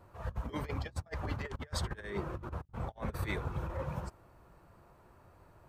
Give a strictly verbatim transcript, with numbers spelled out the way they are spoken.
moving just like we did yesterday on the field.